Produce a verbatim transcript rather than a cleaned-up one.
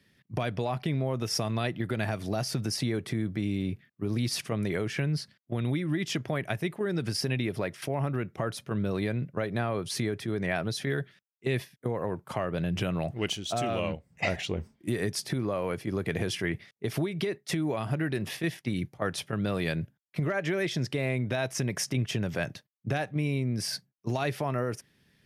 by blocking more of the sunlight, you're going to have less of the C O two be released from the oceans. When we reach a point, I think we're in the vicinity of like four hundred parts per million right now of C O two in the atmosphere, if or, or carbon in general. Which is too um, low, actually. It's too low if you look at history. If we get to one hundred fifty parts per million, congratulations, gang, that's an extinction event. That means life on Earth